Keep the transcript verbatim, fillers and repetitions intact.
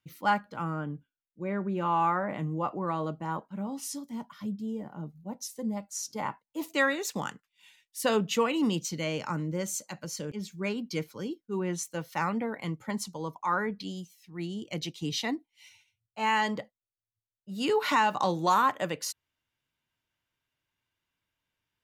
reflect on where we are and what we're all about, but also that idea of what's the next step, if there is one. So joining me today on this episode is Ray Diffley, who is the founder and principal of R D three Education. And you have a lot of experience